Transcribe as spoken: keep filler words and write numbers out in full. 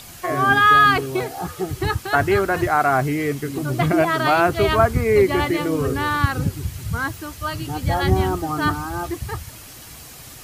Tadi udah diarahin ke kuburan, masuk ke lagi ke, ke jalan yang benar, masuk lagi ke jalan yang susah. Mohon maaf.